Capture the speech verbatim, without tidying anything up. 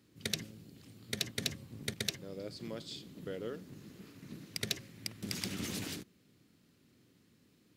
Now that's much better.